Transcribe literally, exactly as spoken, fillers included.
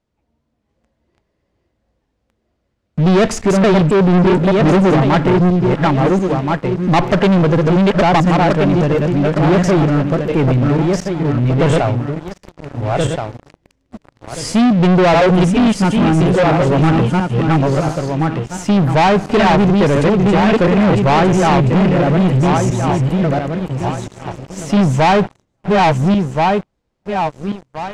dx Kiran a બિંદુ મેળવવા માટે ડેટા મેળવવા માટે માપપટ્ટીની મદદથી માપપટ્ટીની મદદથી dx કિરણ પર a બિંદુ દર્શાવો દર્શાવો c બિંદુ આગળ લીટી શાખાની કરવા માટે ડેટા કરવા માટે c y કે આવી રીતે રચો જેને કરીને y બરાબર બરાબર c y કે આ v y કે આ v y